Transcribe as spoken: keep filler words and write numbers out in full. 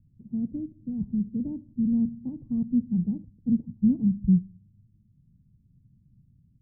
Täglich erhält jeder Spieler zwei Karten verdeckt und eine offen.